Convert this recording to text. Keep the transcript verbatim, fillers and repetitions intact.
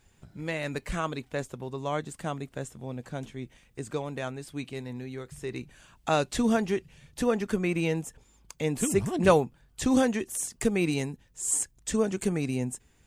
Man, the comedy festival, the largest comedy festival in the country, is going down this weekend in New York City. Uh, two hundred, two hundred comedians and six no two hundred comedians, two hundred comedians,